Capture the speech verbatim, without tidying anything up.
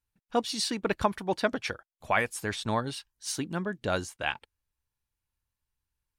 Helps you sleep at a comfortable temperature, quiets their snores. Sleep Number does that.